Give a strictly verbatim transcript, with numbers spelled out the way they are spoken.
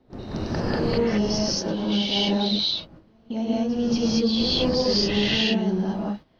Я не видел ничего совершенного.